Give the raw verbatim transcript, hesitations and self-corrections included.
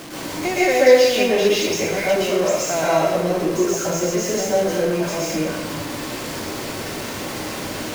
Infelizmente, a justiça reclamou a uma publicação de sessão da minha